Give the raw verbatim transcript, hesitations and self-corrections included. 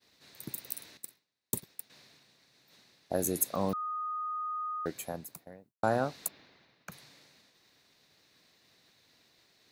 has its own transparent file.